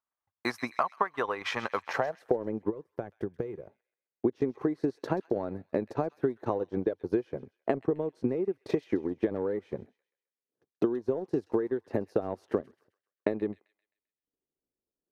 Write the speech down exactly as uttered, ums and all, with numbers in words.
is the upregulation of transforming growth factor beta, which increases type one and type three collagen deposition and promotes native tissue regeneration. The result is greater tensile strength and